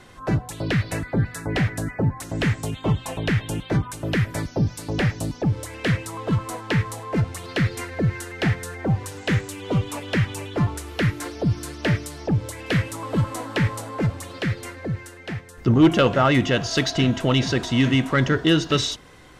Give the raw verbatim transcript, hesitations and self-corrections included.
The Mutoh ValueJet sixteen twenty-six U V printer is the